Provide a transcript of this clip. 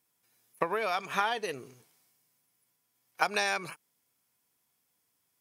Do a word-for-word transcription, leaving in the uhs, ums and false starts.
For real, I'm hiding. I'm now. I'm